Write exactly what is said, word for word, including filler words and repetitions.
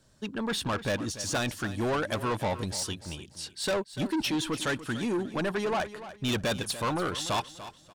Sleep Number Smart Bed is designed for your ever-evolving sleep needs, so you can choose what's right for you whenever you like. Need a bed that's firmer or soft?